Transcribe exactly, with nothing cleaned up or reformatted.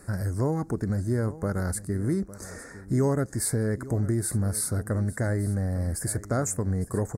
εδώ από την Αγία Παρασκευή. Η ώρα της εκπομπής μας κανονικά είναι στις επτά στο μικρόφωνο